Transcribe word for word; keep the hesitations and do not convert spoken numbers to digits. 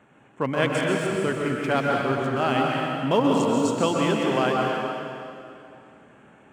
From Exodus, the thirteenth chapter, verse nine, Moses told the Israelites,